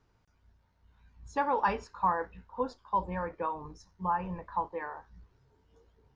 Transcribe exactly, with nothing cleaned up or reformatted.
Several ice-carved post-caldera domes lie in the caldera.